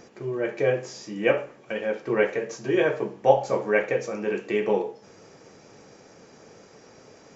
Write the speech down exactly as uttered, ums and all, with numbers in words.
Two rackets, yup, I have two rackets. Do you have a box of rackets under the table?